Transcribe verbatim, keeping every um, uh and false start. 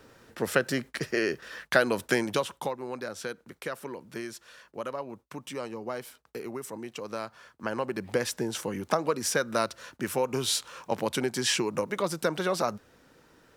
prophetic uh, kind of thing. He just called me one day and said, be careful of this. Whatever would put you and your wife away from each other might not be the best things for you. Thank God he said that before those opportunities showed up, because the temptations are